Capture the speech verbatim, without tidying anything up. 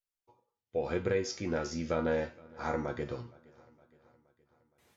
po hebrejsky nazývané Harmagedon.